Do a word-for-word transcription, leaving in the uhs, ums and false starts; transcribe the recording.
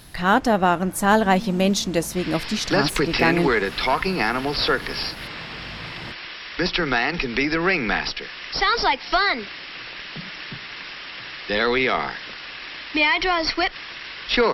Carter waren zahlreiche Menschen deswegen auf die Straße gegangen. We're at a talking animal circus. Mister Man can be the ringmaster. Sounds like fun. There we are. May I draw his whip? Sure.